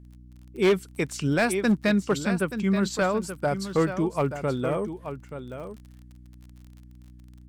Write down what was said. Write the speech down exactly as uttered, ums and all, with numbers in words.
If it's less if than ten percent of tumor cells, that's H E R two ultra low.